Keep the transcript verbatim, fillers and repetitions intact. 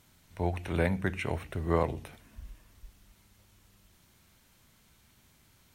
Both the language of the world.